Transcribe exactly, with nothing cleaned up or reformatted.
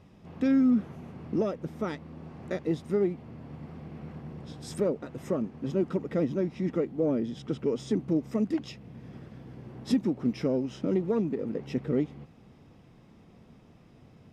do like the fact that it's very svelte at the front. There's no complications, no huge great wires. It's just got a simple frontage, simple controls, only one bit of electricity.